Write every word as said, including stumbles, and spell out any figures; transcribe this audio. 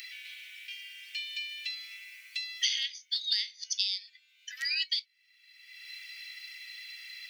Pass the left in through the